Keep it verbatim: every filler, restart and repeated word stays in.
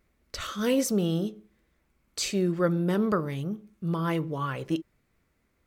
ties me to remembering my why. The